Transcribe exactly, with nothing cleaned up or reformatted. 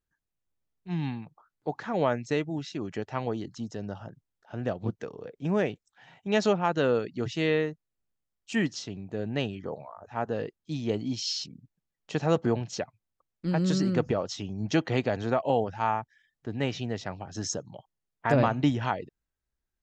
嗯，我看完这一部戏，我觉得汤唯演技真的很很了不得诶，因为应该说他的有些剧情的内容啊，他的一言一行，就他都不用讲，他就是一个嗯，表情，你就可以感觉到哦，他的内心的想法是什么，还蛮对。厉害的。